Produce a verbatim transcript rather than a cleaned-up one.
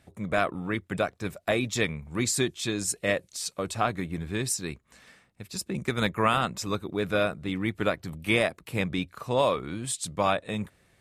talking about reproductive ageing. Researchers at Otago University have just been given a grant to look at whether the reproductive gap can be closed by increasing